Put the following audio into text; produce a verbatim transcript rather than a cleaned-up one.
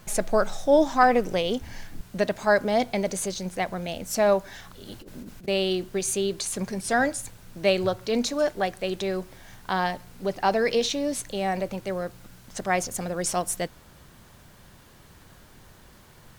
support wholeheartedly the department and the decisions that were made. So they received some concerns. They looked into it like they do uh, with other issues, and I think they were surprised at some of the results that